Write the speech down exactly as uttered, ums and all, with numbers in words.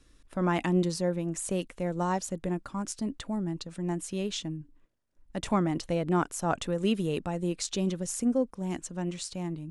For my undeserving sake, their lives had been a constant torment of renunciation, a torment they had not sought to alleviate by the exchange of a single glance of understanding.